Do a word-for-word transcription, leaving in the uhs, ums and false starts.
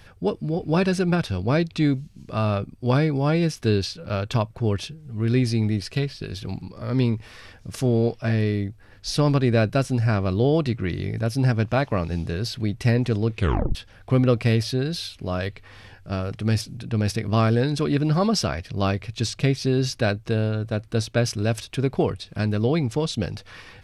What, what? Why does it matter? Why do? Uh, why? Why is this uh, top court releasing these cases? I mean, for a somebody that doesn't have a law degree, doesn't have a background in this, we tend to look at criminal cases like uh, domestic domestic violence or even homicide, like just cases that uh, that that's best left to the court and the law enforcement.